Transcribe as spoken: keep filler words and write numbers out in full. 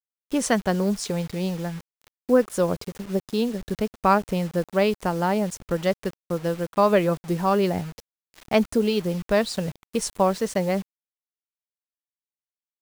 He sent a nuncio into England, who exhorted the king to take part in the great alliance projected for the recovery of the Holy Land, and to lead in person his forces against